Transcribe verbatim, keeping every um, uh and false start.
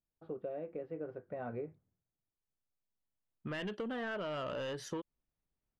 सोचा है कैसे कर सकते हैं आगे? मैंने तो ना यार अ, सोच